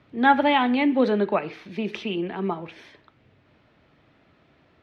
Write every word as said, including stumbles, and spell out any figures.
Na fyddai angen bod yn y gwaith ddydd Llun a Mawrth.